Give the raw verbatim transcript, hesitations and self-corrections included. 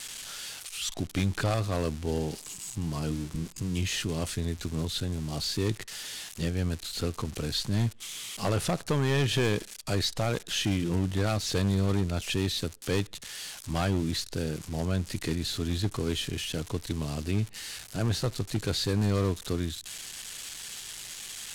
skupinkách alebo majú nižšiu afinitu k noseniu masiek. Nevieme to celkom presne. Ale faktom je, že aj starší ľudia, seniori na šesťdesiatpäť majú isté momenty, kedy sú rizikovejšie ešte ako tí mladí. Najmä sa to týka seniorov, ktorí